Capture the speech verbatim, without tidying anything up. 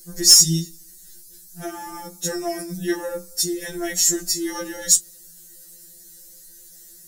Obviously, uh, turn on your T V and make sure the audio is